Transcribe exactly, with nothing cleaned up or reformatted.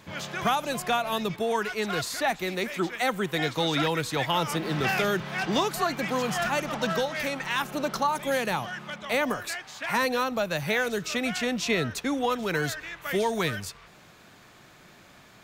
Providence got on the board in the second. They threw everything at goalie Jonas Johansson in the third. Looks like the Bruins tied it, but the goal came after the clock ran out. Amerks hang on by the hair on their chinny chin chin. two one winners, four wins.